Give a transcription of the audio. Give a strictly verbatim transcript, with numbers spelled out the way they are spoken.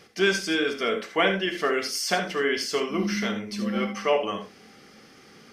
This is the twenty-first century solution to the problem.